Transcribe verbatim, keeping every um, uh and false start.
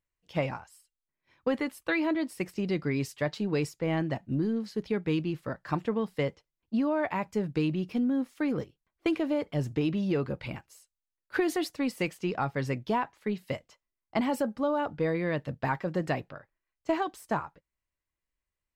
Chaos. With its three hundred sixty degree stretchy waistband that moves with your baby for a comfortable fit, your active baby can move freely. Think of it as baby yoga pants. Cruisers three sixty offers a gap-free fit and has a blowout barrier at the back of the diaper to help stop